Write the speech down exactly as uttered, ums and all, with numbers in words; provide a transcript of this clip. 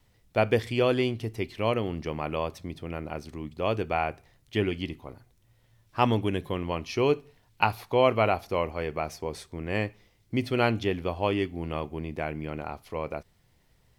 و به خیال اینکه تکرار اون جملات میتونن از رویداد بعد جلوگیری کنن. همانگونه که عنوان شد، افکار و رفتارهای وسواسگونه میتونن جلوه‌های گوناگونی در میان افراد